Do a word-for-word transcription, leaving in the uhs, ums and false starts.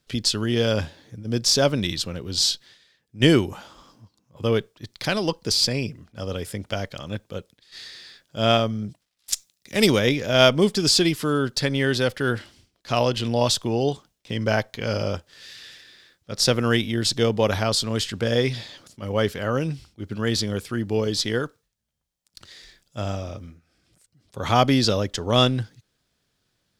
pizzeria in the mid seventies when it was new, although it, it kind of looked the same now that I think back on it. But um, anyway, uh, moved to the city for ten years after college and law school. Came back uh, about seven or eight years ago, bought a house in Oyster Bay with my wife, Erin. We've been raising our three boys here. Um, for hobbies, I like to run.